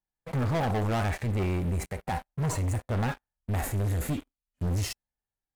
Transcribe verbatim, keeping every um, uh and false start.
Un jour, on va vouloir acheter des, des spectacles. Moi, c'est exactement ma philosophie. Je me dis,